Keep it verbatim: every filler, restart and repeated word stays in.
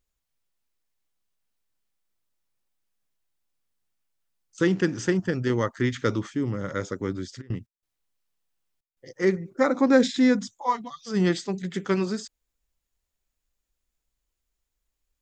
Você entende, você entendeu a crítica do filme, essa coisa do streaming? É, é, cara, quando eu assisti, eu disse, pô, igualzinho, eles estão criticando os streaming.